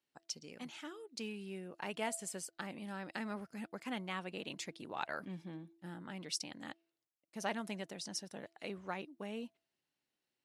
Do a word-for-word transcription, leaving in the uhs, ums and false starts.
what to do. And how do you, I guess this is, I, you know, I'm, I'm a, we're, we're kind of navigating tricky water. Mm-hmm. Um, I understand that because I don't think that there's necessarily a right way